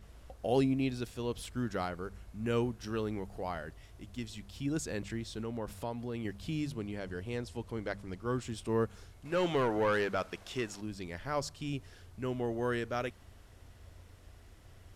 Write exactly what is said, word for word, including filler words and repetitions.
All you need is a Phillips screwdriver, no drilling required. It gives you keyless entry, so no more fumbling your keys when you have your hands full coming back from the grocery store. No more worry about the kids losing a house key. No more worry about it.